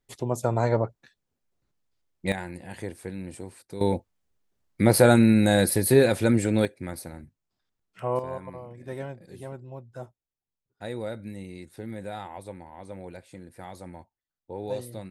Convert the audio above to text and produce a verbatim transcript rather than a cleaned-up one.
شفته مثلا عجبك؟ يعني اخر فيلم شفته مثلا سلسلة افلام جون ويك مثلا. فاهم. اه ده جامد، ج- جامد موت ده. ايوه يا ابني، الفيلم ده عظمة عظمة، والاكشن اللي فيه عظمة. وهو اصلا ايوه